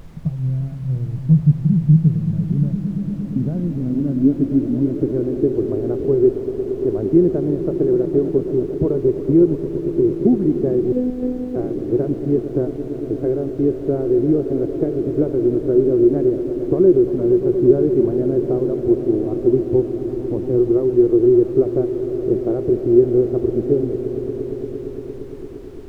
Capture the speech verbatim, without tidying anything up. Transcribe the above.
España, eh, con sus crisis, pero en algunas ciudades y en algunas diócesis muy especialmente, pues mañana jueves se mantiene también esta celebración con sus proyecciones eh, públicas, esta gran fiesta, esta gran fiesta de Dios en las calles y plazas de nuestra vida ordinaria. Toledo es una de esas ciudades y mañana a esta hora pues su arzobispo, Monseñor Braulio Rodríguez Plaza, estará presidiendo esta procesión.